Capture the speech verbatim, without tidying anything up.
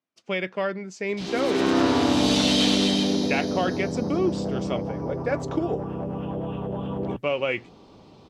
played a card in the same zone. That card gets a boost or something. Like, that's cool. But, like,